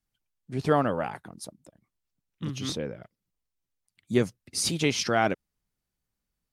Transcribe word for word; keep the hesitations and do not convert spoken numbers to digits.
if you're throwing a rack on something, let's mm-hmm. just say that. You have C J Stroud